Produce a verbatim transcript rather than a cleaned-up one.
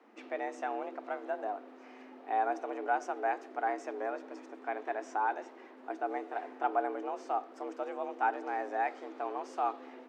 Experiência única para a vida dela. É, nós estamos de braços abertos para recebê-las, pessoas que ficarem interessadas. Nós também tra trabalhamos não só, somos todos voluntários na ESEC, então não só